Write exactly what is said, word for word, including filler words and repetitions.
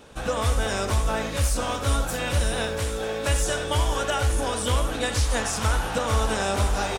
دامه رو غیر ساداته مثل مادر بزرگش اسمت داره.